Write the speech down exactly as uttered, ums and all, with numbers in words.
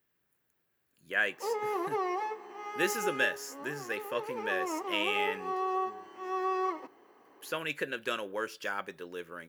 Yikes. This is a mess. This is a fucking mess. And Sony couldn't have done a worse job at delivering.